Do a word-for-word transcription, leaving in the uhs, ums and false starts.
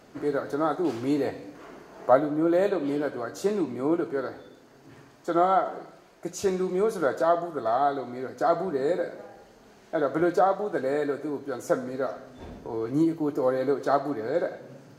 ပြီးတော့ကျွန်တော်သူ့ကိုမေးတယ်ဘာလူမျိုးလဲလို့မေးတော့သူကချင်းလူမျိုးလို့ပြောတယ်ကျွန်တော်ကကချင်လူမျိုးဆိုတာကြားဘူးသလားလို့မေးတော့ကြားဘူးတယ်တဲ့အဲ့တော့ဘယ်လိုကြားဘူးတယ်လဲလို့သူ့ကိုပြန်ဆက်မေးတော့ဟိုညီအကိုတော်တယ်လို့ကြားဘူးတယ်တဲ့